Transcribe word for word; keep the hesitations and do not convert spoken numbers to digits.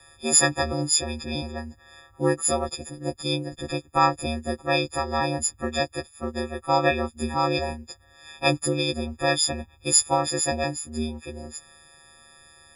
He sent a nuncio into England, who exhorted the king to take part in the great alliance projected for the recovery of the Holy Land, and to lead in person his forces against the infidels.